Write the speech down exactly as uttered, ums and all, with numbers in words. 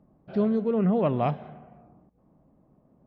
هم يقولون هو الله